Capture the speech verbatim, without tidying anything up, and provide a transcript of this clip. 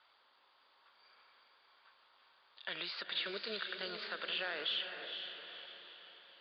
Алиса, почему ты никогда не соображаешь?